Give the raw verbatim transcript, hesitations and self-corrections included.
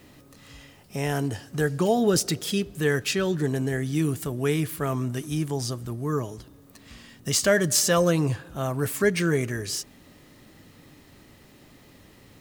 And their goal was to keep their children and their youth away from the evils of the world. They started selling uh, refrigerators.